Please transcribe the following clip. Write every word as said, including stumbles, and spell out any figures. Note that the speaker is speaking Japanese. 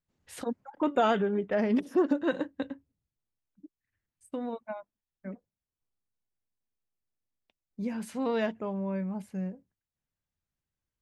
そんなことあるみたいな。そうなんですよ。いや、そうやと思います。